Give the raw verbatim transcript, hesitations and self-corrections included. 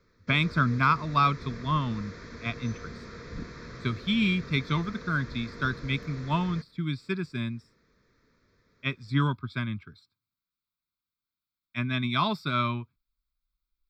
banks are not allowed to loan at interest. So he takes over the currency, starts making loans to his citizens at zero percent interest. And then he also